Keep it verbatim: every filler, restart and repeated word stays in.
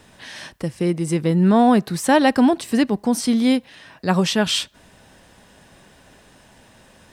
Tu as fait des événements et tout ça. Là, comment tu faisais pour concilier la recherche ?